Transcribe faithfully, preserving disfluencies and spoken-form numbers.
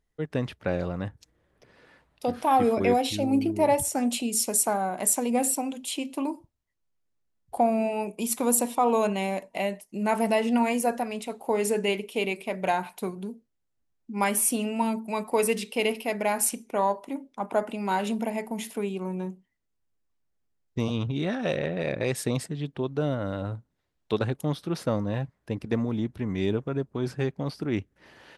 importante pra ela, né? Que, Total, que eu, foi eu o que achei muito o. interessante isso, essa, essa ligação do título com isso que você falou, né? É, na verdade, não é exatamente a coisa dele querer quebrar tudo, mas sim uma, uma coisa de querer quebrar a si próprio, a própria imagem para reconstruí-la, né? Sim, e é, é a essência de toda toda reconstrução, né? Tem que demolir primeiro para depois reconstruir.